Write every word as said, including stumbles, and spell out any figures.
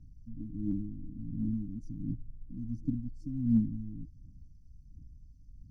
distribuzione